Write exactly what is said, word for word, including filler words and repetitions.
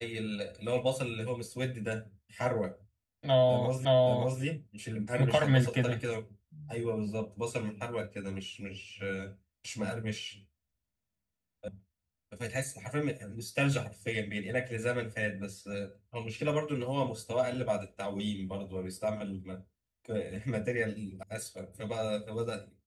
زي ال- اللي هو البصل اللي هو مسود ده محروق. فاهم اه، قصدي فاهم اه، قصدي مش اللي مقرمش، مكرمل البصل الطري كده. كده. ايوه بالظبط، بصل محروق كده، مش مش مش مقرمش. فتحس حرفيا نوستالجيا، حرفيا بينقلك لزمن فات. بس هو المشكله برضو ان هو مستواه قل بعد التعويم، برضو هو بيستعمل م- ك- ماتيريال اسفل، فبقى فبدا